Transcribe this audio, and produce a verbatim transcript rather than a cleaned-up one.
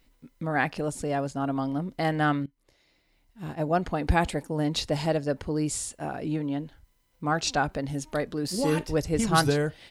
miraculously, I was not among them. And um, uh, at one point, Patrick Lynch, the head of the police uh, union, marched up in his bright blue suit what? with his he was there.